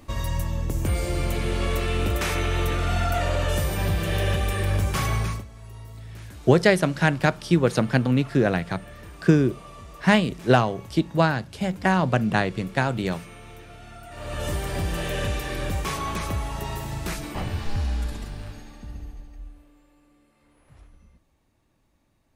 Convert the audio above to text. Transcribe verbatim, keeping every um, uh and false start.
หัวใจสำคัญครับคีย์เวิร์ดสำคัญตรงนี้คืออะไรครับคือให้เราคิดว่าแค่ก้าวบันไดเพียงก้าวเดียว